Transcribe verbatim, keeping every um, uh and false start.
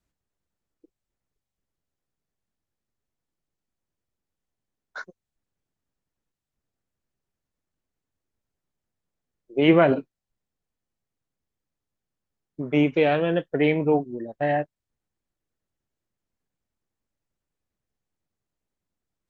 B वाला। B पे यार मैंने प्रेम रोग बोला था यार।